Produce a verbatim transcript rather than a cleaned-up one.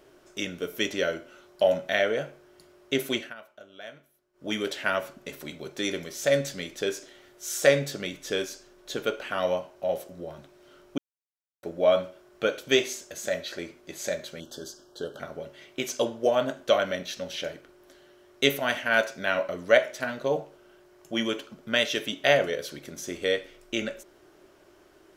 in the video on area. If we have a length, we would have, if we were dealing with centimetres, centimetres to the power of one. We have one, but this essentially is centimetres to the power of one. It's a one-dimensional shape. If I had now a rectangle, we would measure the area, as we can see here, in